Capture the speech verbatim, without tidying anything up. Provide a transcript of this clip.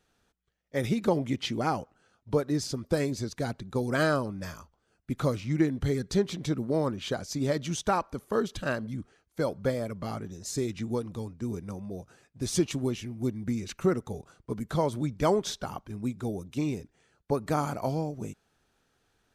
And he going to get you out. But there's some things that's got to go down now because you didn't pay attention to the warning shot. See, had you stopped the first time, you felt bad about it and said you wasn't going to do it no more, the situation wouldn't be as critical. But because we don't stop and we go again, but God always